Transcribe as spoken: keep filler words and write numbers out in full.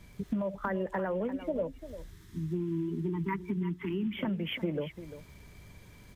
לסמוך על, על ההורים שלו ולדעת שהם נמצאים שם בשבילו.